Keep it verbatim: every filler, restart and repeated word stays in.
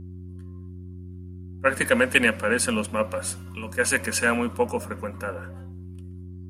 Prácticamente ni aparece en los mapas, lo que hace que sea muy poco frecuentada.